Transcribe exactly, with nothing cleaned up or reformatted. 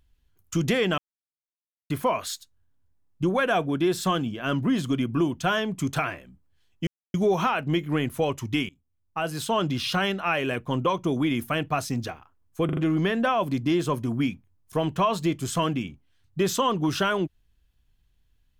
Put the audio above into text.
Today na the first. The weather go dey sunny and breeze go dey blow time to time. E go hard make rain fall today as the sun dey shine eye like conductor wey dey find passenger. For the remainder of the days of the week, from Thursday to Sunday, the sun go shine